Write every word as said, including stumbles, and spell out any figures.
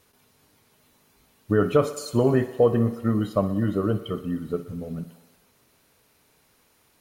We're just slowly plodding through some user interviews at the moment.